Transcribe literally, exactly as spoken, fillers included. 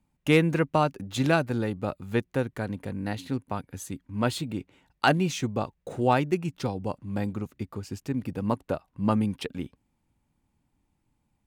ꯀꯦꯟꯗ꯭ꯔꯄꯥꯗ ꯖꯤꯂꯥꯗ ꯂꯩꯕ Bhitarkanika national park ꯑꯁꯤ ꯃꯁꯤꯒꯤ ꯑꯅꯤꯁꯨꯕ ꯈ꯭ꯋꯥꯏꯗꯒꯤ ꯆꯥꯎꯕ ꯃꯦꯡꯒ꯭ꯔꯣꯚ ꯏꯀꯣꯁꯤꯁꯇꯦꯝꯒꯤꯗꯃꯛꯇ ꯃꯃꯤꯡ ꯆꯠꯂꯤ꯫